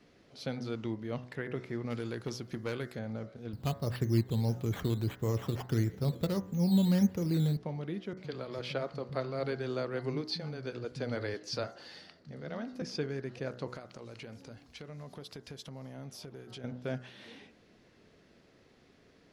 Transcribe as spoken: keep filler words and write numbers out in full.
Senza dubbio, credo che una delle cose più belle che il Papa ha seguito molto il suo discorso scritto, però un momento lì nel pomeriggio che l'ha lasciato parlare della rivoluzione della tenerezza. E veramente si vede che ha toccato la gente. C'erano queste testimonianze di gente